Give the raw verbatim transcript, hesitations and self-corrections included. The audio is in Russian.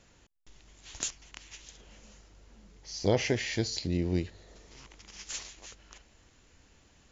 саша счастливый